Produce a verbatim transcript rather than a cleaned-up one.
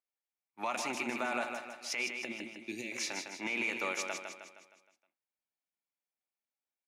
Varsinkin ne väylät seitsemän, yhdeksän, neljätoista.